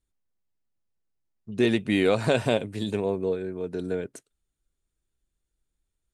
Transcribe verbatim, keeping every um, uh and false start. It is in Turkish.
Delik büyüyor. Bildim o o modelini, evet.